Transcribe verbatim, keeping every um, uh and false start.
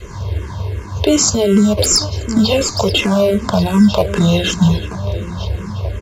песня лепс я скучаю по нам по прежним.